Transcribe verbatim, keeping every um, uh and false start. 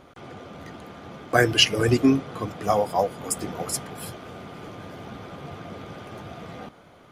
Beim Beschleunigen kommt blauer Rauch aus dem Auspuff.